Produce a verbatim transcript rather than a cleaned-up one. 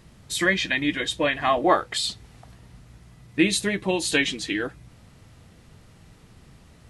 I need to explain how it works. These three pull stations here